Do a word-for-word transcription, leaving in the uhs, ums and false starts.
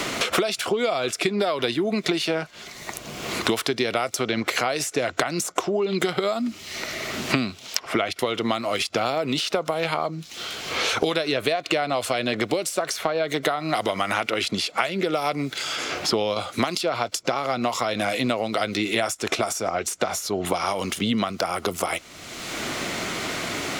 Vielleicht früher als Kinder oder Jugendliche. Durftet ihr da zu dem Kreis der ganz Coolen gehören? Hm, vielleicht wollte man euch da nicht dabei haben. Oder ihr wärt gerne auf eine Geburtstagsfeier gegangen, aber man hat euch nicht eingeladen. So, mancher hat daran noch eine Erinnerung an die erste Klasse, als das so war und wie man da geweint.